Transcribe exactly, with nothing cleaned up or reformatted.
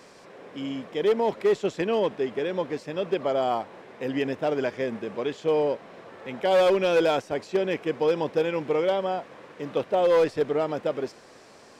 Y queremos que eso se note, y queremos que se note para el bienestar de la gente. Por eso, en cada una de las acciones que podemos tener un programa, en Tostado ese programa está presente.